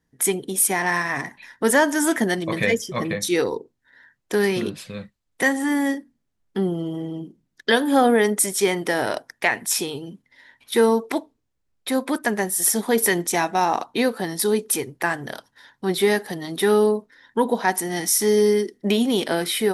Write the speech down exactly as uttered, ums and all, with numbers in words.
静一下啦。我知道，就是可能你们在一？OK 起很 OK，久，对，是是，但是，嗯，人和人之间的感情就不就不单单只是会增加吧，也有可能是会减淡的。我觉得可能就如果他真的是离你而去。